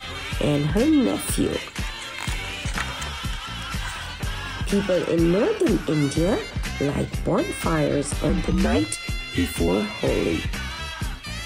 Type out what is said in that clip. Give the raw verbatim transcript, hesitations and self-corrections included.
and her nephew. People in northern India light bonfires on the night before Holi.